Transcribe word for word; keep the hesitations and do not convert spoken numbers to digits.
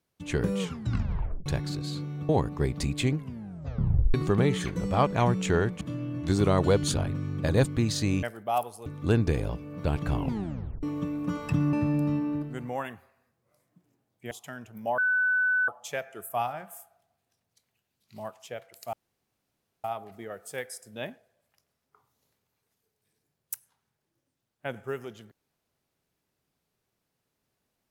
Church, Texas. For great teaching, information about our church, visit our website at f b c lindale dot com. Good morning. If you just turn to Mark chapter five. Mark chapter five will be our text today. I had the privilege of